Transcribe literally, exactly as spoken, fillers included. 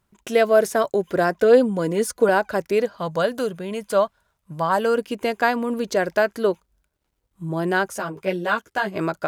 इतल्या वर्सां उपरांतय मनीसकुळाखातीर हबल दुर्बिणीचो वालोर कितें काय म्हूण विचारतात लोक. मनाक सामकें लागता हें म्हाका.